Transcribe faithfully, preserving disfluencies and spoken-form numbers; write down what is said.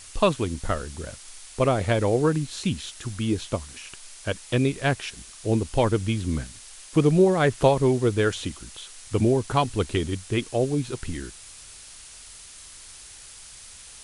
puzzling paragraph, but I had already ceased to be astonished at any action on the part of these men, for the more I thought over their secrets, the more complicated they always appeared.